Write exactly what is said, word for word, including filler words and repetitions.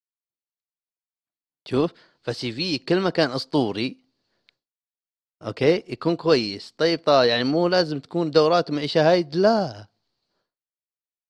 شوف، فسي في كل ما كان اسطوري اوكي يكون كويس. طيب طيب يعني مو لازم تكون دورات ومعيشة هايد، لا